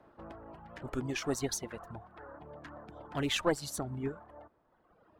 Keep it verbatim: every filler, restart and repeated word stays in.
on peut mieux choisir ses vêtements. En les choisissant mieux,